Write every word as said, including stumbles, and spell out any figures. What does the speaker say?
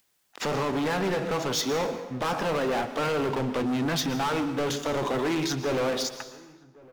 Ferroviari de professió, va treballar per a la Companyia Nacional dels Ferrocarrils de l'Oest.